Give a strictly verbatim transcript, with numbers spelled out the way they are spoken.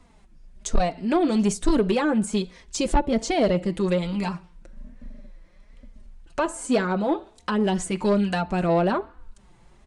Cioè, no, non disturbi, anzi, ci fa piacere che tu venga. Passiamo alla seconda parola,